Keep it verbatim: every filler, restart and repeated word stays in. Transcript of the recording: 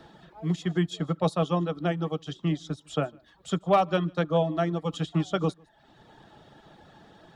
musi być wyposażone w najnowocześniejszy sprzęt. Przykładem tego najnowocześniejszego